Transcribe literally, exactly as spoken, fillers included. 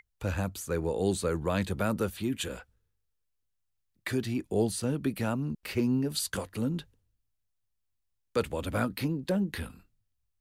Perhaps they were also right about the future. Could he also become King of Scotland? But what about King Duncan?